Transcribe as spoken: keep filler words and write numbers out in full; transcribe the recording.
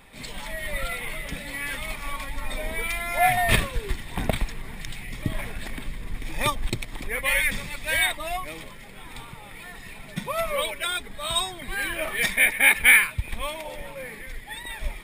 Help! Everybody get something like that, Bo? Woo! Throw it down the bone! Yeah! Yeah. Oh!